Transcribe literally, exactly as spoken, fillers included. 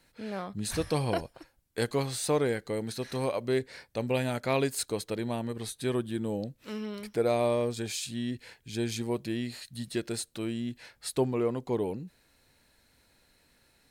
No. Místo toho, jako sorry, jako místo toho, aby tam byla nějaká lidskost, tady máme prostě rodinu, mm-hmm. která řeší, že život jejich dítěte stojí sto milionů korun.